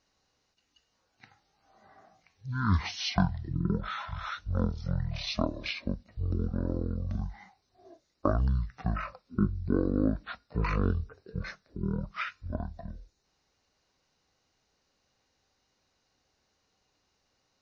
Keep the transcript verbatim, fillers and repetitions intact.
Nie chcę głosić nowych zasad moralnych, ani też obalać porządku społecznego.